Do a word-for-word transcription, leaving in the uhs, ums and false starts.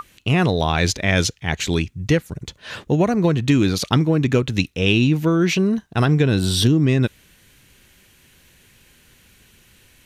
analyzed as actually different. Well, what I'm going to do is I'm going to go to the A version, and I'm going to zoom in.